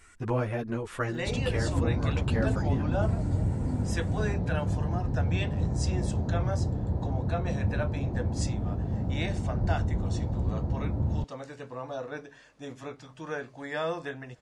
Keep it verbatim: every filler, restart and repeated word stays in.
The boy had no friends to care for or to care for him. Se puede transformar también en sí en sus camas como camas de terapia intensiva. Y es fantástico, sin duda, por justamente este programa de red de infraestructura del cuidado del Ministerio.